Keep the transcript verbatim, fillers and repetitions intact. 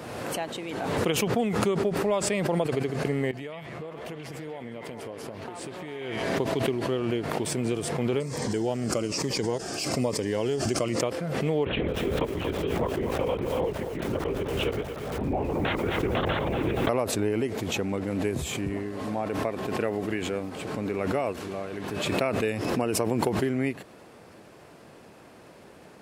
civilă. Presupun că populația e informată cât de cât prin media, dar trebuie să fie oameni atenți la asta. Să fie făcute lucrările cu semn de răspundere de oameni care știu ceva și cu materiale de calitate. Nu oricine să apuce să facă instalații sau alte chestii dacă se pricepe. Instalațiile electrice mă gândesc și mare parte trebuie o grijă, începând de la gaz, la electricitate, mai ales având copil mic.